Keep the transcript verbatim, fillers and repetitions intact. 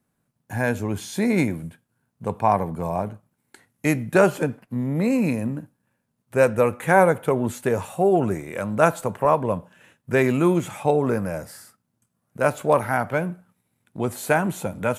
has received the power of God, it doesn't mean that their character will stay holy, and that's the problem. They lose holiness. That's what happened with Samson. That's